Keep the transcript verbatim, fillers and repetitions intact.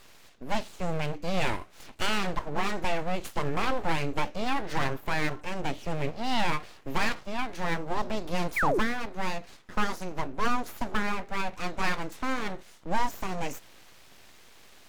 the human ear. And when they reach the membrane, the eardrum found in the human ear, that eardrum will begin to vibrate, causing the bones to vibrate, and that in turn will send a